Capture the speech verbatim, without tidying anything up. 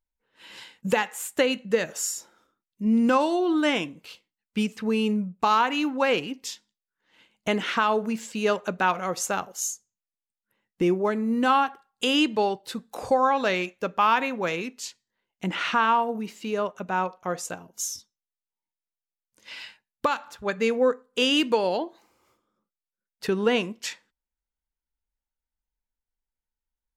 that state this: no link between body weight and how we feel about ourselves. They were not able to correlate the body weight and how we feel about ourselves. But what they were able to link